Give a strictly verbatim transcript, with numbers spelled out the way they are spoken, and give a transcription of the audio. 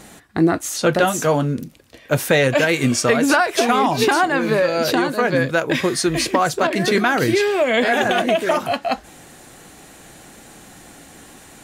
And that's so that's, don't go on a fair dating site. Exactly. Chant, chant with, it, uh, chant your friend. It. That will put some spice back into your marriage. Yeah, there you go.